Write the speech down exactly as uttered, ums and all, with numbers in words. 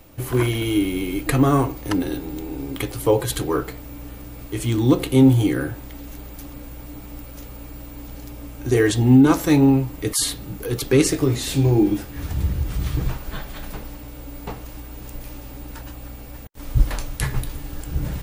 If we come out and, and get the focus to work, if you look in here, there's nothing, it's it's basically smooth.